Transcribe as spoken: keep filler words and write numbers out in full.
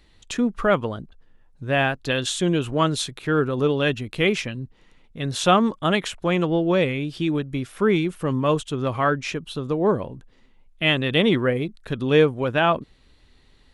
too prevalent that as soon as one secured a little education, in some unexplainable way he would be free from most of the hardships of the world, and at any rate could live without